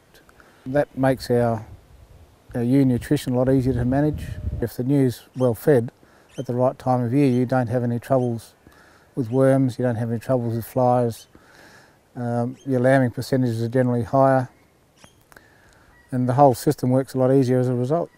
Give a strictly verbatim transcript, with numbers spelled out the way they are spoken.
That makes our, our ewe nutrition a lot easier to manage. If the ewes well fed at the right time of year, you don't have any troubles with worms, you don't have any troubles with flies. Um, your lambing percentages are generally higher, and the whole system works a lot easier as a result.